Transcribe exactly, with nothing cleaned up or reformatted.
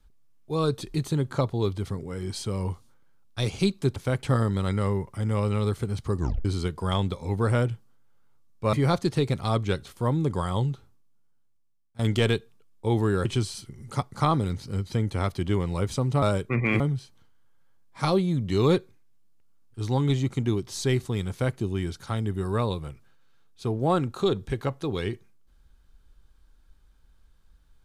Well, it's it's in a couple of different ways. So I hate the effect term, and I know I know another fitness program uses it, ground to overhead. But if you have to take an object from the ground and get it over your, which is co common thing to have to do in life sometimes, mm-hmm. how you do it, as long as you can do it safely and effectively, is kind of irrelevant. So one could pick up the weight,